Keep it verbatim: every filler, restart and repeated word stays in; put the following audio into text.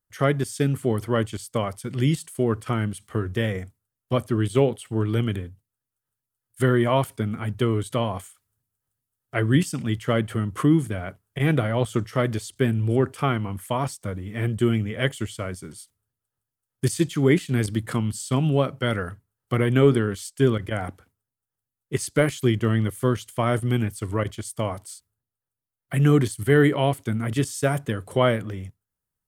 tried to send forth righteous thoughts at least four times per day, but the results were limited. Very often I dozed off. I recently tried to improve that, and I also tried to spend more time on fast study and doing the exercises. The situation has become somewhat better, but I know there is still a gap, especially during the first five minutes of righteous thoughts. I noticed very often I just sat there quietly,